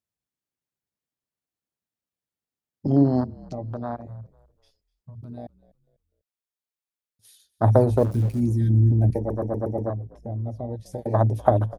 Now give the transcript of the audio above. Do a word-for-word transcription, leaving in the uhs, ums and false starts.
امم ربنا يعين. ربنا يعين. محتاج شوية تركيز يعني منك كده كده كده كده. يعني الناس ما بقتش سايبة حد في حاله.